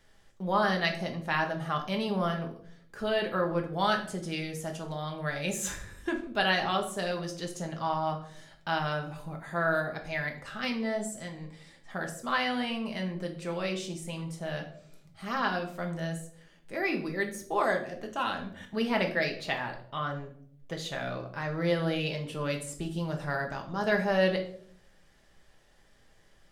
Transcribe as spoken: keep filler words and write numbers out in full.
One, I couldn't fathom how anyone could or would want to do such a long race. But I also was just in awe of her apparent kindness and her smiling and the joy she seemed to have from this very weird sport at the time. We had a great chat on the show. I really enjoyed speaking with her about motherhood.